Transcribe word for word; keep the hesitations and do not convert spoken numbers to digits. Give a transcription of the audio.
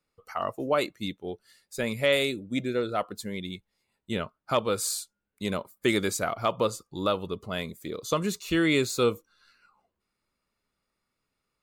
powerful white people saying, hey, we deserve this opportunity, you know, help us, you know, figure this out, help us level the playing field. So I'm just curious of